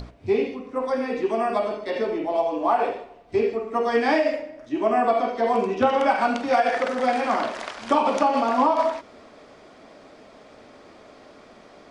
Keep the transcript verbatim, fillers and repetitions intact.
সেই পুত্ৰ কন্যাই জীৱনৰ বাটত কেতিয়াও বিফল হ'ব নোৱাৰে। সেই পুত্ৰ কন্যাই জীৱনৰ বাটত কেৱল নিজৰ বাবে শান্তি আয়ত্ত কৰিব এনে নহয়, দহজন মানুহক